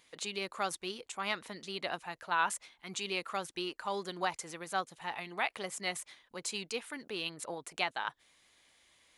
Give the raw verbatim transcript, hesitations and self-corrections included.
Julia Crosby, triumphant leader of her class, and Julia Crosby, cold and wet as a result of her own recklessness, were two different beings altogether.